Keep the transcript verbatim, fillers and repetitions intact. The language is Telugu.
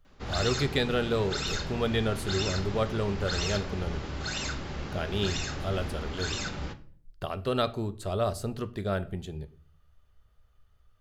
ఆరోగ్య కేంద్రంలో ఎక్కువ మంది నర్సులు అందుబాటులో ఉంటారని అనుకున్నాను, కానీ అలా జరగలేదు. దాంతో నాకు చాలా అసంతృప్తిగా అనిపించింది.